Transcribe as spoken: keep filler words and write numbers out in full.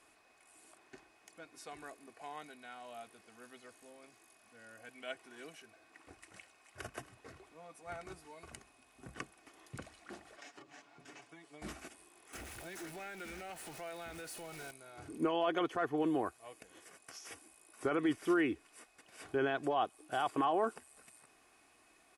Spent the summer up in the pond, and now uh, that the rivers are flowing, they're heading back to the ocean. Well, let's land this one. I think, them, I think we've landed enough. We'll probably land this one and... Uh... No, I gotta try for one more. Okay. That'll be three. Then at what? Half an hour?